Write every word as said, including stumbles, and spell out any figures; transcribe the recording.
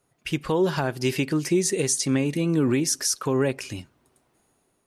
People have difficulties estimating risks correctly.